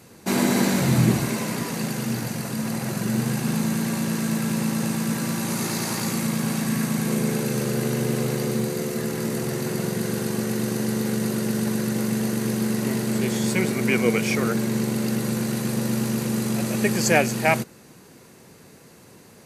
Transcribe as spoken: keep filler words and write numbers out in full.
Seems to be a little bit shorter. I think this has half